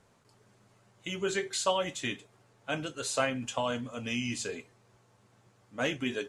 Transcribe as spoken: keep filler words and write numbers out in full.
He was excited and at the same time uneasy. Maybe the